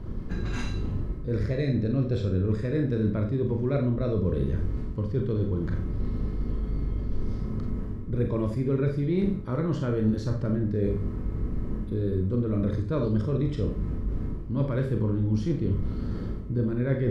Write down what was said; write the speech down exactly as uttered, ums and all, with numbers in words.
El gerente, no el tesorero, el gerente del Partido Popular nombrado por ella, por cierto de Cuenca. Reconocido el recibí, ahora no saben exactamente eh, dónde lo han registrado, mejor dicho, no aparece por ningún sitio. De manera que